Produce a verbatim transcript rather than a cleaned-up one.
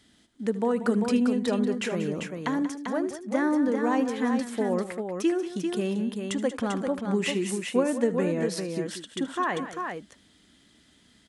The boy continued on the trail and went down the right-hand fork till he came to the clump of bushes where the bears used to hide.